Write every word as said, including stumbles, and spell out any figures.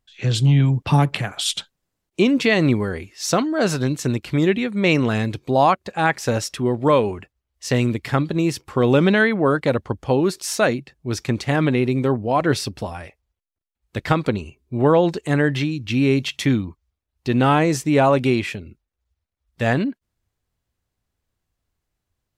his new podcast. In January, some residents in the community of Mainland blocked access to a road, saying the company's preliminary work at a proposed site was contaminating their water supply. The company, World Energy G H two, denies the allegation. Then,